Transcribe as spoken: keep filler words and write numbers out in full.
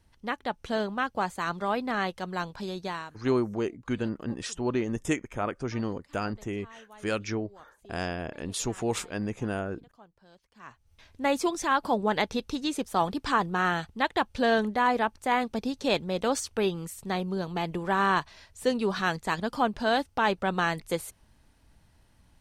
นักดับเพลิงมากกว่าสามร้อยนายกำลังพยายาม really good in, in the story and they take the characters you know like Dante, Virgil uh, and so forth and they kind of ในช่วงเช้าของวันอาทิตย์ที่ยี่สิบสองที่ผ่านมานักดับเพลิงได้รับแจ้งไปที่เขต Meadow Springs ในเมืองแมนดูราซึ่งอยู่ห่างจากนครเพิร์ธไปประมาณเจ็ด